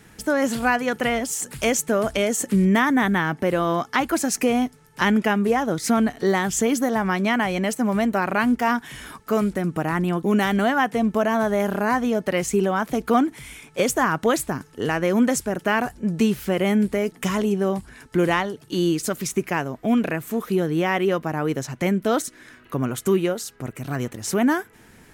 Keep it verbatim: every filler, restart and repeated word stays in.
Esto es Radio tres, esto es Na Na Na, pero hay cosas que han cambiado. Son las seis de la mañana y en este momento arranca Contemporáneo, una nueva temporada de Radio tres, y lo hace con esta apuesta, la de un despertar diferente, cálido, plural y sofisticado. Un refugio diario para oídos atentos, como los tuyos, porque Radio tres suena